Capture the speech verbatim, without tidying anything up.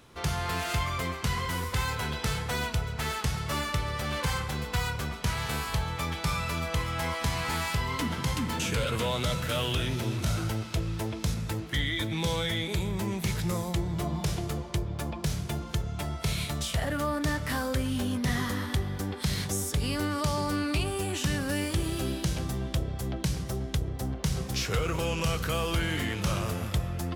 Червона калина під моїм вікном, червона калина, символ мій живий, червона калина,